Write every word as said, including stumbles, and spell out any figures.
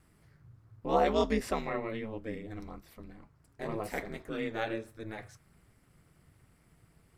Well, I will be somewhere where you will be in a month from now. And technically, that is the next